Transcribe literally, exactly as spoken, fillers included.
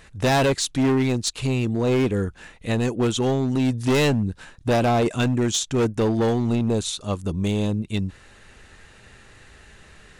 That experience came later, and it was only then that I understood the loneliness of the man in